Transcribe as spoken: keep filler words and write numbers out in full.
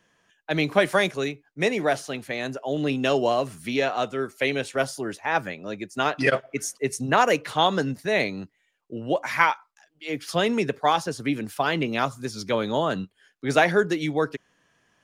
I mean, quite frankly, many wrestling fans only know of via other famous wrestlers having. Like, it's not, yeah. it's it's not a common thing. What? How? Explain to me the process of even finding out that this is going on, because I heard that you worked